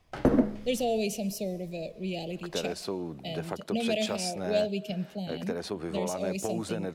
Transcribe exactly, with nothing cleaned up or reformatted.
které jsou de facto předčasné, které jsou vyvolané pouze